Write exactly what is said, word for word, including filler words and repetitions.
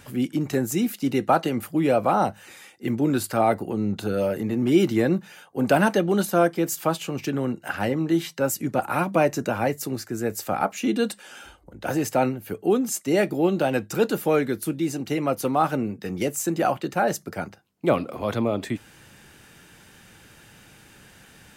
Wie intensiv die Debatte im Frühjahr war im Bundestag und äh, in den Medien. Und dann hat der Bundestag jetzt fast schon still und heimlich das überarbeitete Heizungsgesetz verabschiedet. Und das ist dann für uns der Grund, eine dritte Folge zu diesem Thema zu machen. Denn jetzt sind ja auch Details bekannt. Ja, und heute haben wir natürlich